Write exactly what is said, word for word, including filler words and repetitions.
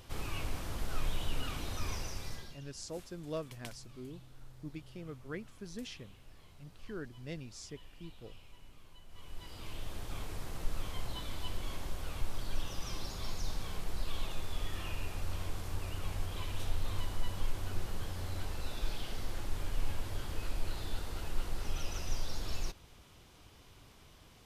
And the Sultan loved Hassebu, who became a great physician and cured many sick people.